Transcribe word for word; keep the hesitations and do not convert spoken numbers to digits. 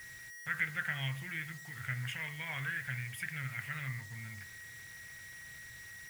فاكر ده كان على طول يجيب، كان ما شاء الله عليه كان يمسكنا من قفانا لما كنا